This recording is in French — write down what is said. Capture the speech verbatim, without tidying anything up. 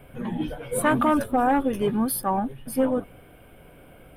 cinquante-trois rue des Maussans, zéro